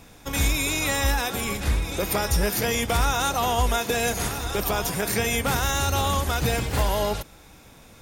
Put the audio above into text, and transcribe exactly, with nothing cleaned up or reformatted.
به فتح خیبر آمده، به فتح خیبر آمده.